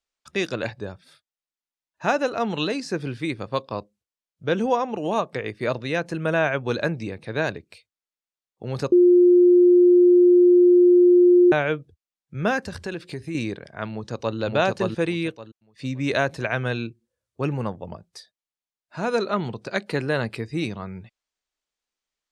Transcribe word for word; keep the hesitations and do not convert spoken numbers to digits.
تحقيق الأهداف. هذا الأمر ليس في الفيفا فقط، بل هو أمر واقعي في أرضيات الملاعب والأندية كذلك، ومتطلبات الملاعب ما تختلف كثير عن متطلبات الفريق في بيئات العمل والمنظمات. هذا الأمر تأكد لنا كثيرا